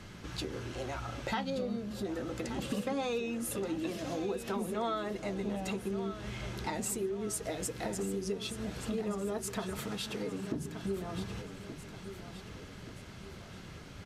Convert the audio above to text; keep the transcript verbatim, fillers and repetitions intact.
you know, package, and they're looking at your face, or, you know, what's going on, and then they're taking you as serious as, as a musician. You know, that's kind of frustrating, you know.